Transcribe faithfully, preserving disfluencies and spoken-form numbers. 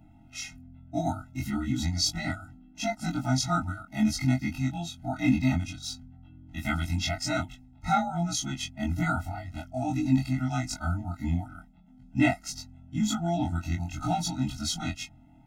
Or, if you are using a spare, check the device hardware and its connected cables for any damages. If everything checks out, power on the switch and verify that all the indicator lights are in working order. Next, use a rollover cable to console into the switch